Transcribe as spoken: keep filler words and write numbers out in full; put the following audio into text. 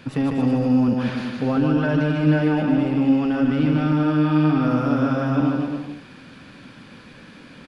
والذين يؤمنون بما